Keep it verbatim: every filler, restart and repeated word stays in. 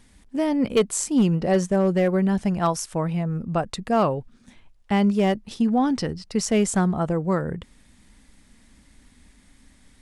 Then it seemed as though there were nothing else for him but to go, and yet he wanted to say some other word.